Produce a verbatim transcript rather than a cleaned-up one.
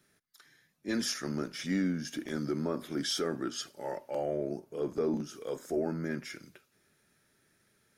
Instruments used in the monthly service are all of those aforementioned.